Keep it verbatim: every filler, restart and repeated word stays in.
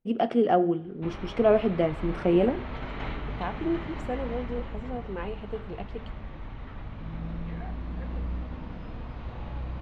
اجيب اكل الاول ومش مشكله اروح الدرس، متخيله؟ تعرفي ان في سنه برضه حصلت معايا حته الاكل